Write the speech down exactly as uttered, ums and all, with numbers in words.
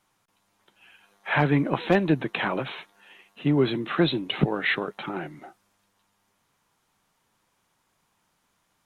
Having offended the Caliph, he was imprisoned for a short time.